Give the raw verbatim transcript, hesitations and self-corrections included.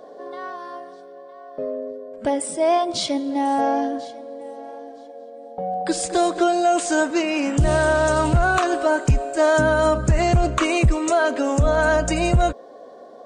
Pasensya na. Gusto ko lang sabihin na mahal pa kita, pero di ko magawa, di mag